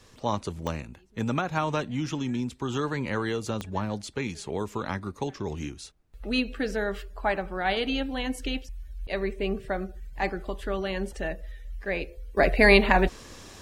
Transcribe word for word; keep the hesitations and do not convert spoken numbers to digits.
plots of land. In the Met How, that usually means preserving areas as wild space or for agricultural use. We preserve quite a variety of landscapes, everything from agricultural lands to great riparian habitat.